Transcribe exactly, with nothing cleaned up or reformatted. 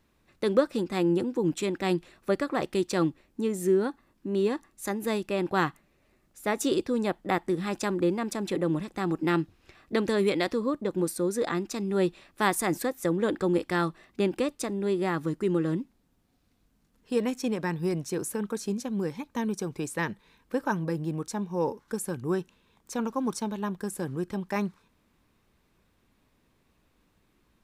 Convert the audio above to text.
từng bước hình thành những vùng chuyên canh với các loại cây trồng như dứa, mía, sắn dây, cây ăn quả. Giá trị thu nhập đạt từ hai trăm đến năm trăm triệu đồng một hectare một năm. Đồng thời, huyện đã thu hút được một số dự án chăn nuôi và sản xuất giống lợn công nghệ cao, liên kết chăn nuôi gà với quy mô lớn. Hiện nay trên địa bàn huyện Triệu Sơn có chín trăm mười hectare nuôi trồng thủy sản với khoảng bảy nghìn một trăm hộ cơ sở nuôi, trong đó có một trăm ba mươi lăm cơ sở nuôi thâm canh,